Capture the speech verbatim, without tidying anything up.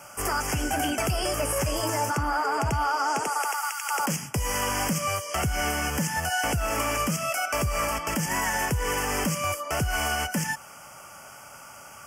Talking can be the biggest thing of all.